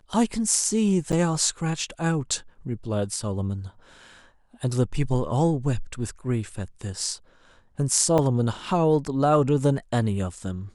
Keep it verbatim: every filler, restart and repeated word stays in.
"I can see they are scratched out," replied Solomon. And the people all wept with grief at this, and Solomon howled louder than any of them.